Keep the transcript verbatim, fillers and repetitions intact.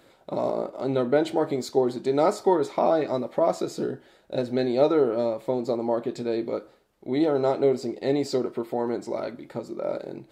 Uh, on their benchmarking scores, it did not score as high on the processor as many other uh, phones on the market today, but we are not noticing any sort of performance lag because of that. And